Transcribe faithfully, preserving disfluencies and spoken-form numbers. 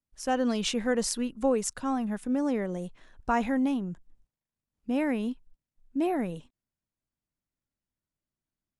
Suddenly she heard a sweet voice calling her familiarly by her name. "Mary, Mary!"